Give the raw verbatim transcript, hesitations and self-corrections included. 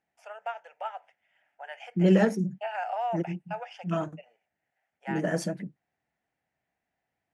أسرار بعض البعض، وأنا الحتّة دي للأسف. باحسّها آه، باحسّها وِحشة آه، جدًا، يعني للأسف.